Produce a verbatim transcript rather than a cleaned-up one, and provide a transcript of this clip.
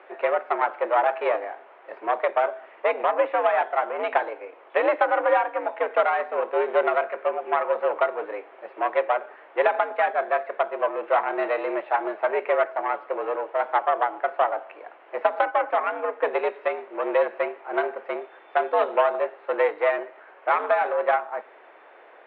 केवट समाज के द्वारा किया गया। इस मौके पर एक भव्य शोभा यात्रा भी निकाली गई। दिल्ली सदर बाजार के मुख्य चौराहे से होते हुए जो नगर के प्रमुख मार्गों से होकर गुजरी। इस मौके पर जिला पंचायत अध्यक्ष पति बबलू चौहान ने रैली में शामिल सभी केवट समाज के बुजुर्गों का साफा बांधकर स्वागत किया। इस अवसर पर चौहान ग्रुप के दिलीप सिंह, बुंदेल सिंह, अनंत सिंह, संतोष बौद्ध, सुदेश जैन, रामदयाल ओझा,